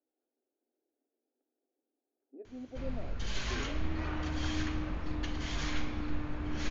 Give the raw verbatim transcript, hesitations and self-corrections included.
Нет, я не понимаю.